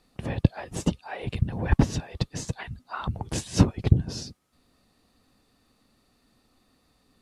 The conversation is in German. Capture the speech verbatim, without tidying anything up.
wird als die eigene Website ist ein Armutszeugnis.